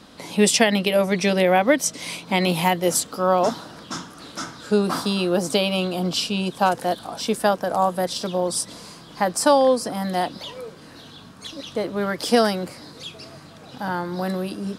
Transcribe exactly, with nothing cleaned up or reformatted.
he was trying to get over Julia Roberts, and he had this girl who he was dating, and she thought that she felt that all vegetables had souls, and that that we were killing um, when we eat